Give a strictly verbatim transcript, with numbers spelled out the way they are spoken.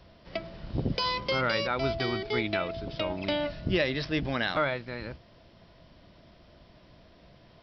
Alright, I was doing three notes, it's only... Yeah, you just leave one out. Alright, uh,